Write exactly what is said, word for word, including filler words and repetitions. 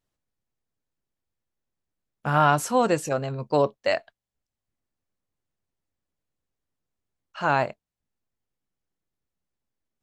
ああ、そうですよね、向こうって。はい。